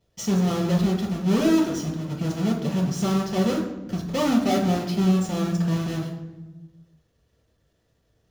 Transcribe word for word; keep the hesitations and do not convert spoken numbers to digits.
Similar letter to the word, the simply because I have to have a sum title, because four and five nineteen sounds kind of